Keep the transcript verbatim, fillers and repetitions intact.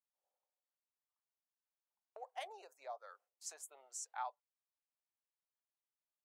or any of the other systems out